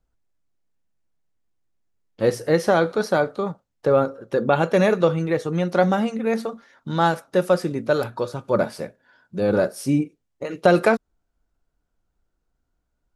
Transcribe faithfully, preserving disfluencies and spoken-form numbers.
Es exacto, exacto. Te va- te- vas a tener dos ingresos. Mientras más ingresos, más te facilitan las cosas por hacer. De verdad, si en tal caso